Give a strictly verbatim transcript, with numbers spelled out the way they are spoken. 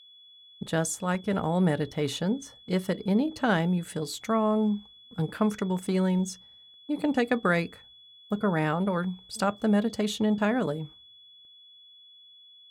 Just like in all meditations, if at any time you feel strong, uncomfortable feelings, you can take a break, look around, or stop the meditation entirely.